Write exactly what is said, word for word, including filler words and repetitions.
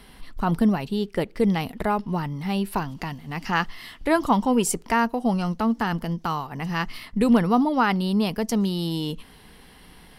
ความเคลื่อนไหวที่เกิดขึ้นในรอบวันให้ฟังกันนะคะเรื่องของโควิด สิบเก้า ก็คงยังต้องตามกันต่อนะคะดูเหมือนว่าเมื่อวานนี้เนี่ยก็จะมี